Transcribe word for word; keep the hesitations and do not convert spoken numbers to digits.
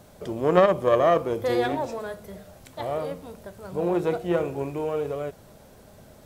Tumona voilà ben te yango monate ah bon weza ki ya ngondo wana